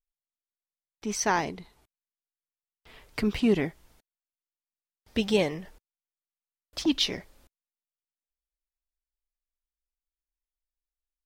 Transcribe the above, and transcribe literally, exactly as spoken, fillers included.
Decide. Computer. Begin. Teacher.